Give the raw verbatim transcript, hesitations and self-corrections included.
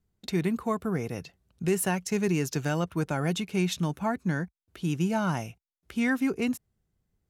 Tude Incorporated. This activity is developed with our educational partner, P V I, Peerview Institute.